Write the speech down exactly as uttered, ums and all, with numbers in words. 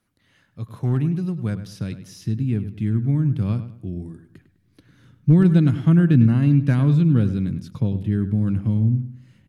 According to the website city of dearborn dot org, more than one hundred nine thousand residents call Dearborn home,